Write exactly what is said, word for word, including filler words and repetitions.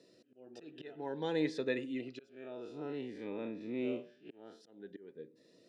to get more money so that he, he just made all this money, he's gonna lend it to me, he wants something to do with it.